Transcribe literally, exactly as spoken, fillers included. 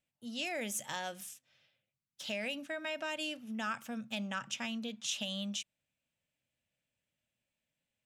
years of caring for my body, not from and not trying to change